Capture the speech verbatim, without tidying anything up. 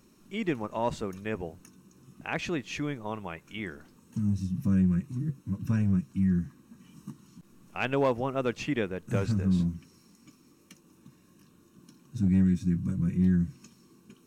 Eden would also nibble, actually chewing on my ear. Oh, she's biting my ear. Biting my ear. I know of one other cheetah that does this. That's what Gabriel used to do, bite my ear.